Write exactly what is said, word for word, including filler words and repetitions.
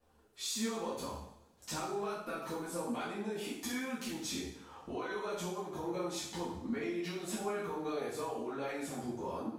씨어버터, 장맛닷컴에서 맛있는 히트 김치, 원료가 좋은 건강식품 메이준 생활건강에서 온라인 상품권,